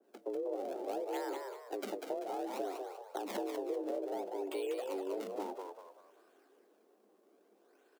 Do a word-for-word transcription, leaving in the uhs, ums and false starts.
right now and support our show by sending your notification.